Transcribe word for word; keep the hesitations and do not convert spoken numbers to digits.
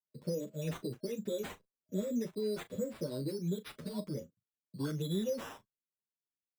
support Oscar Fuentes, and the first co-founder, Mitch Kaplan. Bienvenidos.